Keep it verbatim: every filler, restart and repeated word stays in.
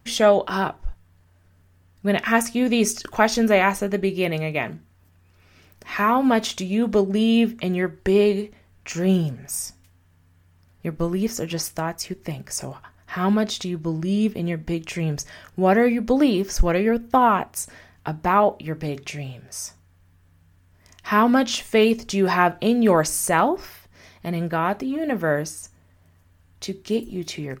show up? I'm going to ask you these questions I asked at the beginning again. How much do you believe in your big dreams? Your beliefs are just thoughts you think. So how much do you believe in your big dreams? What are your beliefs? What are your thoughts about your big dreams? How much faith do you have in yourself and in God, the universe, to get you to your